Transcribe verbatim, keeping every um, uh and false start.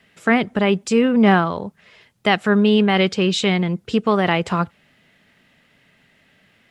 different, but I do know that for me, meditation and people that I talk